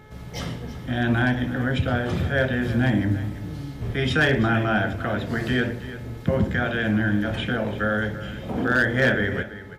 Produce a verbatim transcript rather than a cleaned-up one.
and I wished I had his name. He saved my life because we did both got in there and got shells very, very heavy. But